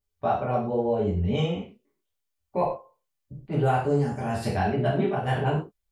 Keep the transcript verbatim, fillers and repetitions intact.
Pak Prabowo ini kok pidatonya keras sekali tapi padahal